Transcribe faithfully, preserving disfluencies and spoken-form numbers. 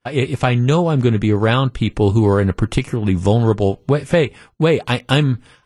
if I know I'm going to be around people who are in a particularly vulnerable way, way I, I'm